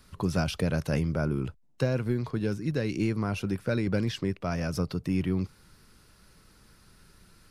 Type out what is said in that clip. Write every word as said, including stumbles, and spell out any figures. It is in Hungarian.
vállalkozás keretein belül. Tervünk, hogy az idei év második felében ismét pályázatot írjunk.